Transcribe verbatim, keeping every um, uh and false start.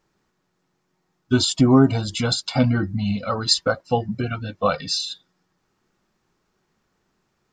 The steward has just tendered me a respectful bit of advice.